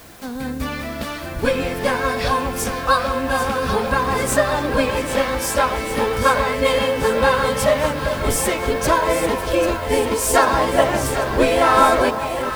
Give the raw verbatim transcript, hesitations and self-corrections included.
We've got hopes on the horizon. We can't stop from climbing the mountain. We're sick and tired of keeping silence. We are